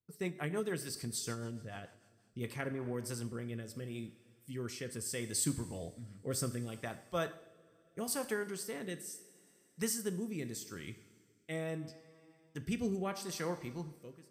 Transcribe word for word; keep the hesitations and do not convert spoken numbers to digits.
think, I know there's this concern that the Academy Awards doesn't bring in as many viewerships as, say, the Super Bowl mm-hmm. or something like that. But you also have to understand it's, this is the movie industry. And the people who watch the show are people who focus